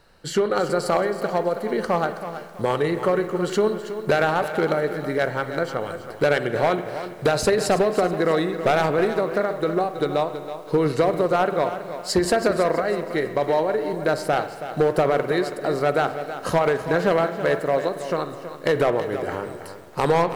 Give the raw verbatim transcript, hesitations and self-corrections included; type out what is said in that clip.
کمیسیون از رسائل انتخاباتی می‌خواهد مانع کار کمیسیون در هفت ولایت دیگر هم نشوند. در همین حال دسته ثبات و همگرایی به رهبری دکتر عبدالله عبدالله هشدار داده هرگاه سیصد هزار رأی که به باور این دسته معتبر نیست از رده خارج نشود به اعتراضاتشان ادامه می‌دهند. اما